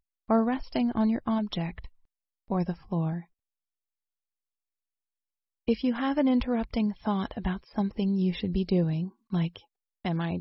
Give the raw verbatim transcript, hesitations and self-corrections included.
or resting on your object or the floor. If you have an interrupting thought about something you should be doing, like, am I